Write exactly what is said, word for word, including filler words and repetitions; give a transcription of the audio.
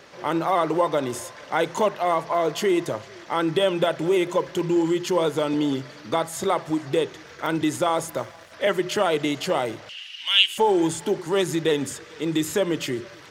and all wagonists. I cut off all traitor, and them that wake up to do rituals on me got slapped with death and disaster. Every try they try. My foes took residence in the cemetery,